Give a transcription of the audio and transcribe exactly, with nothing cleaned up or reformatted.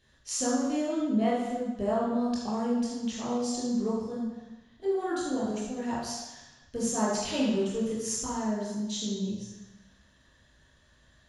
Somerville, Medford, Belmont, Arlington, Charleston, Brooklyn, and one or two others perhaps, besides Cambridge with its spires and chimneys.